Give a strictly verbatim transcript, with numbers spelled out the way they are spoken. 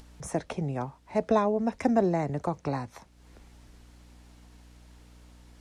amser cinio heblaw am y cymylau yn y gogledd.